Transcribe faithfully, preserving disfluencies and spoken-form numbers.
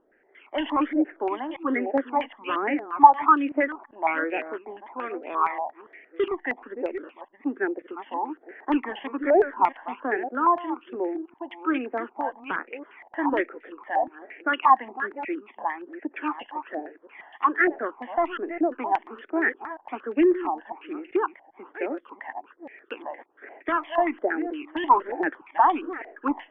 Information is falling. Will interest rates rise? Mark Carney says no, that's what the economy is. This is good for the business. This is number six falls. And good for the growth hub for firms large and small, which brings our thoughts back to local concerns, like Abington Street plans for traffic returns, and Agdor's assessments not being up to scratch, plus a wind farm to choose. Yep, historical caps. But no, that shows down the also had value with